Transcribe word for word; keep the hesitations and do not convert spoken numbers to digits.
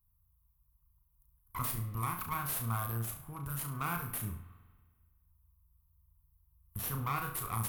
Because if Black Lives Matter, who doesn't matter to? It should matter to us